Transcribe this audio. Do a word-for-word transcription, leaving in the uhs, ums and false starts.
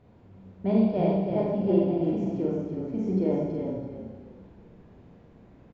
manicare, cutting edge and physiogen.